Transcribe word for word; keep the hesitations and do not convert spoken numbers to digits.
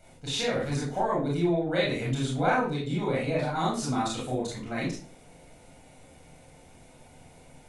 The sheriff has a quarrel with you already, and as well that you are here to answer Master Ford's complaint.